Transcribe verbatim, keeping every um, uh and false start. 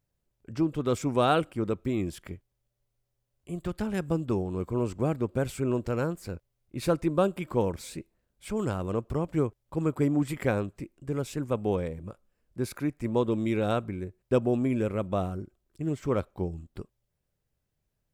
giunto da Suwałki o da Pinsk. In totale abbandono e con lo sguardo perso in lontananza, i saltimbanchi corsi suonavano proprio come quei musicanti della selva boema, descritti in modo mirabile da Baumille Rabal in un suo racconto.